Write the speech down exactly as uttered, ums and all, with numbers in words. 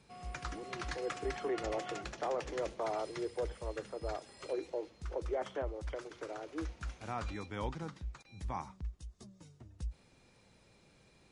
smo već pričali na vašem talasima, pa nije potrebno da sada objašnjamo o čemu se radi. Radio Beograd dva.